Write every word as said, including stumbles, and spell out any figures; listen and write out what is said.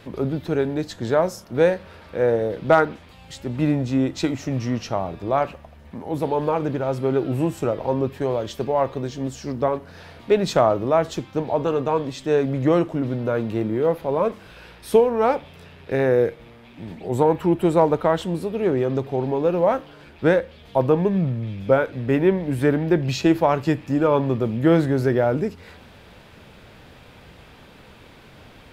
Ödül törenine çıkacağız ve e, ben işte birinciyi, şey üçüncüyü çağırdılar. O zamanlar da biraz böyle uzun sürer, anlatıyorlar. İşte bu arkadaşımız şuradan, beni çağırdılar, çıktım. Adana'dan işte bir göl kulübünden geliyor falan. Sonra e, o zaman Turgut Özal da karşımızda duruyor ve yanında korumaları var ve adamın ben, benim üzerimde bir şey fark ettiğini anladım. Göz göze geldik.